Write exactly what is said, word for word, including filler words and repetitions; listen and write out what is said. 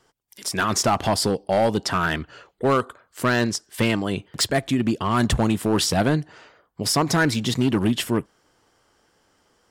It's nonstop hustle all the time. Work, friends, family expect you to be on twenty-four seven. Well, sometimes you just need to reach for